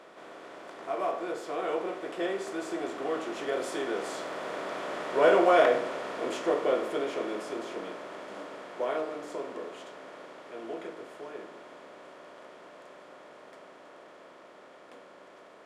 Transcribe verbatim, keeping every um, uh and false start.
How about this, huh? I open up the case. This thing is gorgeous. You got to see this. Right away, I'm struck by the finish on this instrument. Violin sunburst. And look at the flame.